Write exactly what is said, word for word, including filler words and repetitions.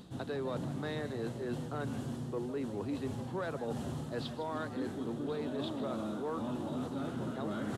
I tell you what, the man is, is unbelievable. He's incredible as far as the way this truck works. Now,